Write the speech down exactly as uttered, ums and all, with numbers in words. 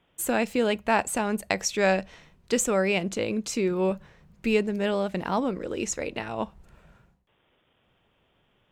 So I feel like that sounds extra disorienting to be in the middle of an album release right now.